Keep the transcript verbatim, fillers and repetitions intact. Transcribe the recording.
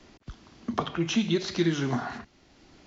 подключи детский режим